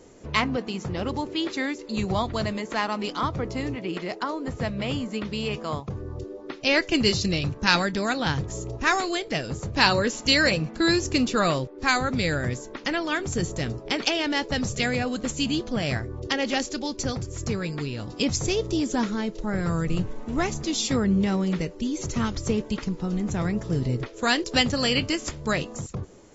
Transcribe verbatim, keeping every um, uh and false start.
And with these notable features, you won't want to miss out on the opportunity to own this amazing vehicle. Air conditioning, power door locks, power windows, power steering, cruise control, power mirrors, an alarm system, an A M F M stereo with a C D player, an adjustable tilt steering wheel. If safety is a high priority, rest assured knowing that these top safety components are included: front ventilated disc brakes,